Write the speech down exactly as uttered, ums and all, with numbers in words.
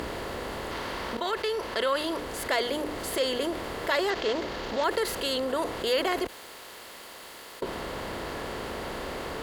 boating, rowing, sculling, sailing, kayaking, water స్కీయింగ్ను ఏడాది